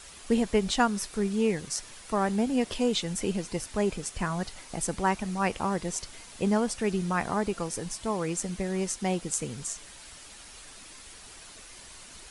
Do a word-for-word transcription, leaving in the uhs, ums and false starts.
We have been chums for years, for on many occasions he has displayed his talent as a black and white artist in illustrating my articles and stories in various magazines.